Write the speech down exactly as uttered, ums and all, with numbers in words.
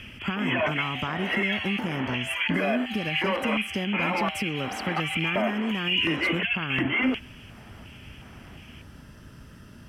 Prime on all body care and candles. Then get a fifteen stem bunch of tulips for just nine ninety-nine each with Prime.